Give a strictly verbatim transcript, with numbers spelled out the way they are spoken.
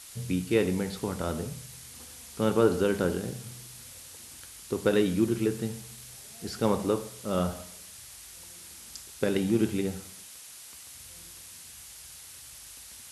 P के elements को हटा दें तो हमारे पास रिज़ल्ट आ जाएगा। तो पहले यू लिख लेते हैं, इसका मतलब आ, पहले यू लिख लिया,